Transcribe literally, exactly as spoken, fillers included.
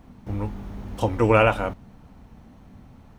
ผมผมรู้แล้วล่ะครับ